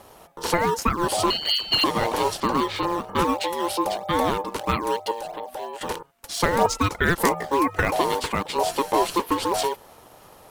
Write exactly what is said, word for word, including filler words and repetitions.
Science that will seek provide installation, energy usage, and priority confusion. Science that offer clear pathing instructions to boost efficiency.